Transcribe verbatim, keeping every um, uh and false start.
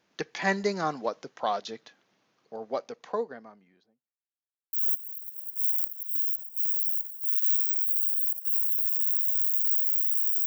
depending on what the project or what the program I'm using.